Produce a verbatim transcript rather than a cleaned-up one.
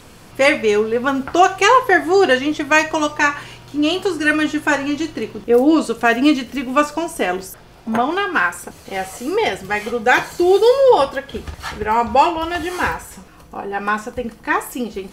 Ferveu, levantou aquela fervura, a gente vai colocar quinhentas gramas de farinha de trigo. Eu uso farinha de trigo Vasconcelos. Mão na massa. É assim mesmo, vai grudar tudo um no outro aqui. Vai virar uma bolona de massa. Olha, a massa tem que ficar assim, gente.